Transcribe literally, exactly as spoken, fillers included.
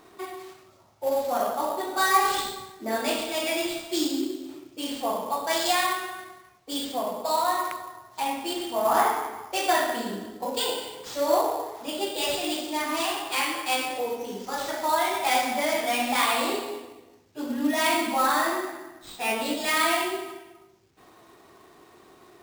O for octopus. Now next letter is P. P for papaya, P for pot and P for paper P. Okay. So देखिए कैसे लिखना है M N O P. First of all, touch the red line to blue line. One standing line,